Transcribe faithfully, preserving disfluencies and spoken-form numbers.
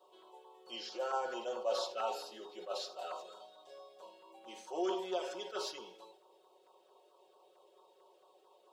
e já me não bastasse o que bastava. E foi-lhe a vida assim.